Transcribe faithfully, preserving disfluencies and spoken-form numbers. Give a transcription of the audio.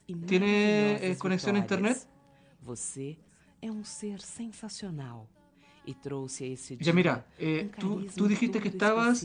¿Tiene eh, conexión a internet? Você é um ser sensacional y trouxe a ese ya mira, eh, tú, tú dijiste que estabas